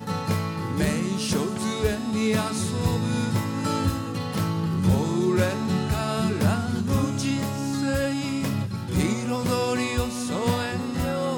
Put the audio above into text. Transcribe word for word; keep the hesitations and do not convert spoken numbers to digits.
美食園に遊ぶこれからの人生彩りを添えよう